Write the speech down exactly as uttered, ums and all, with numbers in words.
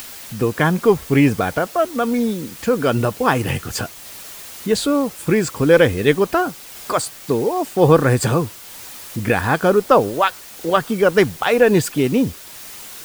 दोकानको फ्रिजबाट त नमिठो गन्ध पो आइरहेको छ। यसो फ्रिज खोलेर हेरेको त कस्तो फोहोर रहेछ हौ। ग्राहकहरू त वाक वाकी गर्दै बाहिर निस्किए नि।